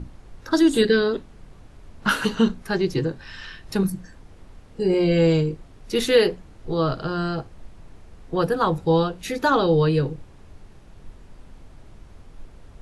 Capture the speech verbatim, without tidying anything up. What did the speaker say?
他就觉得，他就觉得这么对，就是我呃，我的老婆知道了我有